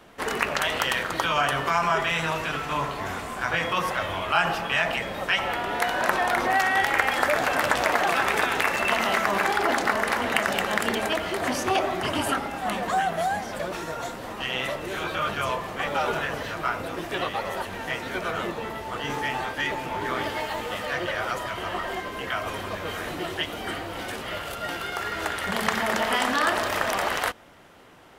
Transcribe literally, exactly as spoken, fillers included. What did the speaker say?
はい、えー、区長は横浜ベイホテル東急カフェトスカのランチペア券。はい。そして竹さん。はい。えー、表彰状メーカーズレスジャパン女性選手団個人戦女性部門よんい竹谷飛鳥様以下どうもでございます。はい。おめでとうございます。